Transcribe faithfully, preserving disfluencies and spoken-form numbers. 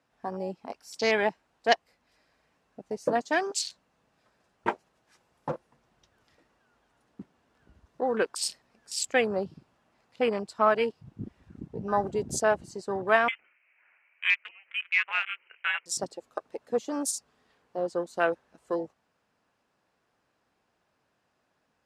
and the exterior deck of this legend. All looks extremely clean and tidy, with moulded surfaces all round. A set of cockpit cushions. There is also a full